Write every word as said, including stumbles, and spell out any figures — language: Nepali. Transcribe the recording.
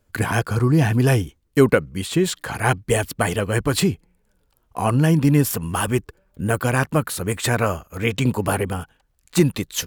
ग्राहकहरूले हामीलाई एउटा विशेष खराब ब्याच बाहिर गएपछि अनलाइन दिने सम्भावित नकारात्मक समीक्षा र रेटिङको बारेमा चिन्तित छु।